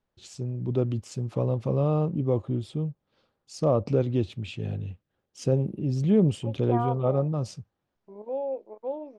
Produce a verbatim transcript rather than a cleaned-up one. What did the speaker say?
bitsin, bu da bitsin falan falan bir bakıyorsun saatler geçmiş yani. Sen izliyor musun Peki televizyon abi aran nasıl? ne, ne